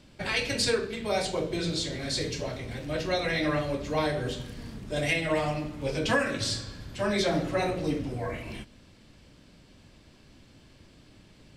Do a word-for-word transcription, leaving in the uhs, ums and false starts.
I consider, people ask what business you're in, and I say trucking. I'd much rather hang around with drivers than hang around with attorneys. Attorneys are incredibly boring.